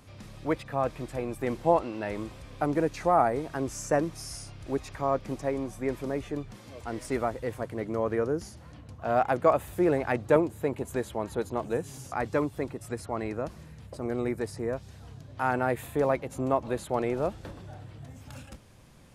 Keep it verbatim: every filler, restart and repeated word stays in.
which card contains the important name. I'm going to try and sense which card contains the information and see if I, if I can ignore the others. Uh, I've got a feeling I don't think it's this one, so it's not this. I don't think it's this one either, so I'm going to leave this here. And I feel like it's not this one either.